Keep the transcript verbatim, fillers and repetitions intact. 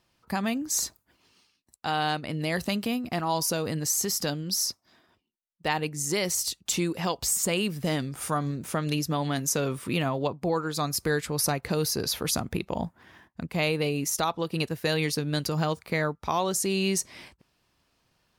shortcomings um, in their thinking and also in the systems that exist to help save them from from these moments of, you know, what borders on spiritual psychosis for some people. Okay, they stop looking at the failures of mental health care policies.